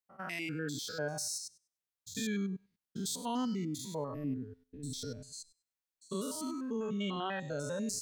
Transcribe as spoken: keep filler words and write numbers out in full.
our anger and stress to responding to our anger and stress. So this is what Nehemiah does.